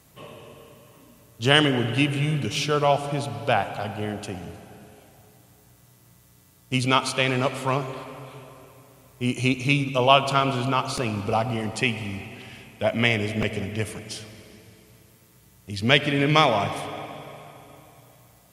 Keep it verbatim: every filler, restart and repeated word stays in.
Jeremy would give you the shirt off his back, I guarantee you. He's not standing up front. He, he, he a lot of times is not seen, but I guarantee you that man is making a difference. He's making it in my life.